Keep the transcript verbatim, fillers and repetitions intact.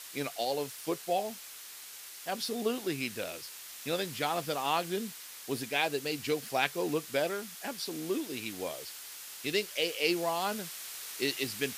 in all of football? Absolutely he does. You don't think Jonathan Ogden was a guy that made Joe Flacco look better? Absolutely he was. You think Aaron has been